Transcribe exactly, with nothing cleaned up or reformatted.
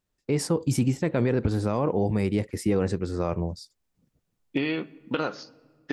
Eso, y si quisiera cambiar de procesador, o vos me dirías que siga con ese procesador nomás. Eh, verás,